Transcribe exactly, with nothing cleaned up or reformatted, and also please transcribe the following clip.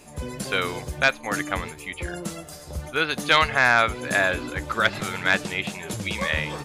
So that's more to come in the future. For those that don't have as aggressive an imagination as we may,